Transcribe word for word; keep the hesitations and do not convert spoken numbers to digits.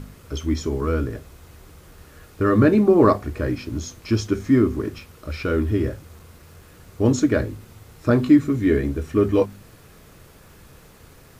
as we saw earlier. There are many more applications, just a few of which are shown here. Once again, thank you for viewing the Floodlock